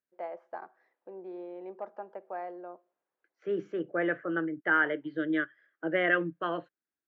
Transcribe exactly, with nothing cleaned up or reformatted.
testa, quindi l'importante è quello. Sì, sì, quello è fondamentale, bisogna avere un posto